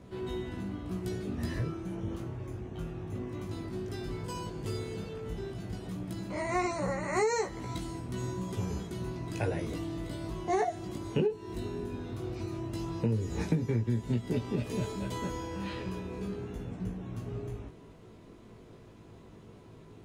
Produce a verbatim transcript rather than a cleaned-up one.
อะไร